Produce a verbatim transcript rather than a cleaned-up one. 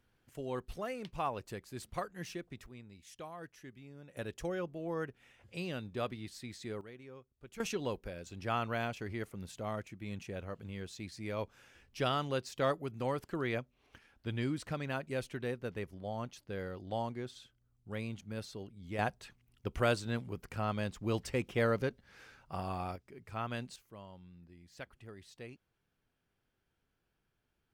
For Playing Politics, this partnership between the Star Tribune editorial board and W C C O Radio. Patricia Lopez and John Rash are here from the Star Tribune. Chad Hartman here, C C O. John, let's start with North Korea. The news coming out yesterday that they've launched their longest range missile yet. The president with the comments, "We'll take care of it." Uh, comments from the Secretary of State.